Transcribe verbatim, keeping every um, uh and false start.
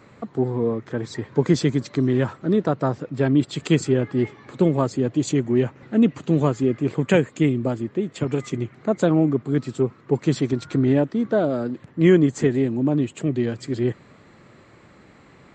부 가르시 보키시기 지금이야 아니 따따 자미 치케시야티 부동화시야티 시고야 아니 부동화시야티 로차게 임바지티 쳐저치니 다 장원 거 보게지죠 보키시기 지금이야 티다 뉴니 체리 뭐만이 총대야 지리